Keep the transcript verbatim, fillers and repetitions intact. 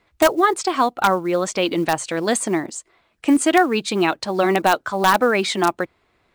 that wants to help our real estate investor listeners. Consider reaching out to learn about collaboration opportunities.